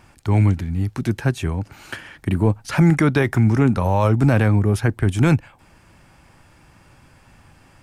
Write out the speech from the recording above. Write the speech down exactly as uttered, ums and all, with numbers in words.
도움을 드리니 뿌듯하죠. 그리고 삼 교대 근무를 넓은 아량으로 살펴주는